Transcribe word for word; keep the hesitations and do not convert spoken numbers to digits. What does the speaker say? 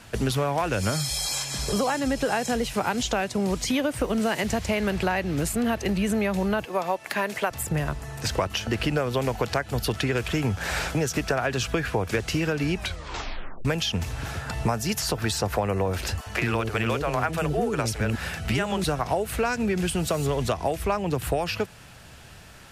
Das müssen wir auch alle, ne? So eine mittelalterliche Veranstaltung, wo Tiere für unser Entertainment leiden müssen, hat in diesem Jahrhundert überhaupt keinen Platz mehr. Das ist Quatsch. Die Kinder sollen noch Kontakt noch zu Tieren kriegen. Es gibt ja ein altes Sprichwort, wer Tiere liebt, Menschen. Man sieht es doch, wie es da vorne läuft. Wie die Leute, wenn die Leute auch noch einfach in Ruhe gelassen werden. Wir haben unsere Auflagen, wir müssen uns an unsere Auflagen, unsere Vorschriften